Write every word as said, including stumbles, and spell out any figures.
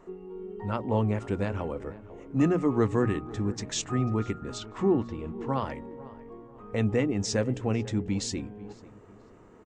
Not long after that, however, Nineveh reverted to its extreme wickedness, cruelty, and pride. And then in seven twenty-two B C,